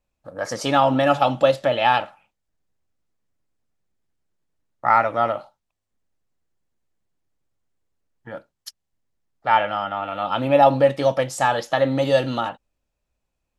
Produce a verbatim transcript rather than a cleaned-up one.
El asesino aún menos aún puedes pelear. Claro, claro. Claro, no, no, no, no. A mí me da un vértigo pensar estar en medio del mar.